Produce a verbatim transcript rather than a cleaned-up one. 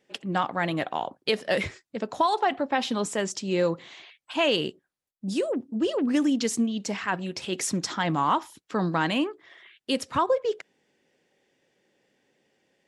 not running at all. If a, if a qualified professional says to you, hey, you, we really just need to have you take some time off from running, it's probably because